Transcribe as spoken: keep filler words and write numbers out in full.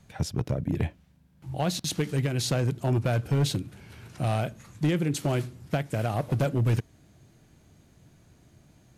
حسب تعبيره. I suspect they're going to say that I'm a bad person. Uh, the evidence won't back that up, but that will be the